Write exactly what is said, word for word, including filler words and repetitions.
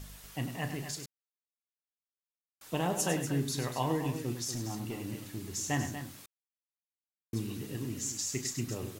and ethics. But outside groups are already focusing on getting it through the Senate. We need at least sixty votes.